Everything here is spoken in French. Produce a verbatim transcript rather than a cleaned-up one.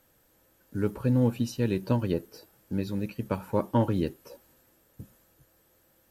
Le prénom officiel est Henriette, mais on écrit parfois Henriette.